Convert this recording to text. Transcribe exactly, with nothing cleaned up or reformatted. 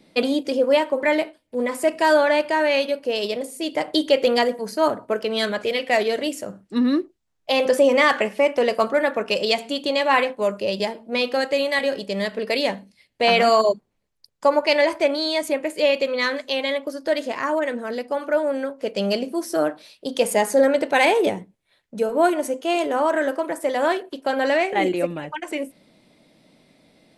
y dije, voy a comprarle una secadora de cabello que ella necesita y que tenga difusor, porque mi mamá tiene el cabello rizo. Ujú. Entonces dije, nada, perfecto, le compro una porque ella sí tiene varias, porque ella es médico veterinario y tiene una peluquería. Ajá. Pero como que no las tenía, siempre eh, terminaban, era en el consultorio y dije, ah, bueno, mejor le compro uno que tenga el difusor y que sea solamente para ella. Yo voy, no sé qué, lo ahorro, lo compro, se lo doy y cuando lo ve, Salió se mal. pone así